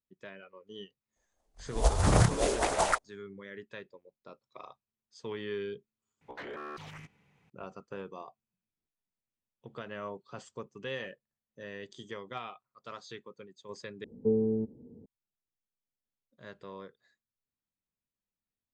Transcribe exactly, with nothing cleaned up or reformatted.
みたいなのにすごく自分もやりたいと思ったとか、そういうだ例えばお金を貸すことで、えー、企業が新しいことに挑戦で、えっと